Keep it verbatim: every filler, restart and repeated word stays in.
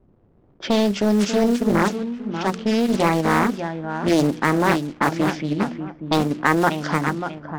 Chejunjun Mat Saki Yaira Bin Ahmad Afifi and Ahmad Khan.